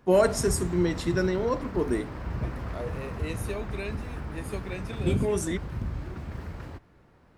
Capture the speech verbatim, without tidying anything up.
pode ser submetida a nenhum outro poder. Esse é o grande, esse é o grande lance. Inclusive,